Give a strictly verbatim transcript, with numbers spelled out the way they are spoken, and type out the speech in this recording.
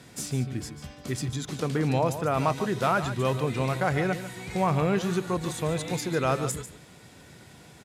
simples. Esse disco também mostra a maturidade do Elton John na carreira, com arranjos e produções consideradas